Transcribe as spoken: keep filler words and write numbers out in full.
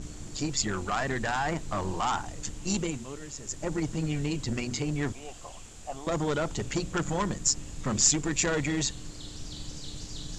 Keeps your ride or die alive. eBay Motors has everything you need to maintain your vehicle and level it up to peak performance. From superchargers